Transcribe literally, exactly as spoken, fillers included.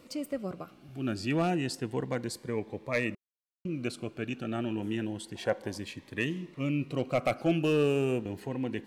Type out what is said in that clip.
Ce este vorba? Bună ziua! Este vorba despre o copaie descoperită în anul o mie nouă sute șaptezeci și trei într-o catacombă în formă de